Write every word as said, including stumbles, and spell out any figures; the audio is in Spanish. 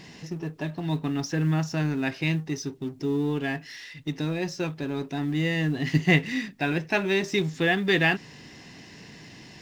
es intentar como conocer más a la gente y su cultura y todo eso, pero también tal vez, tal vez si fuera en verano